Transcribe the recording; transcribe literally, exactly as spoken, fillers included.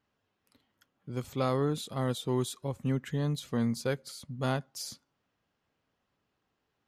The flowers are a source of nutrients for insects, bats.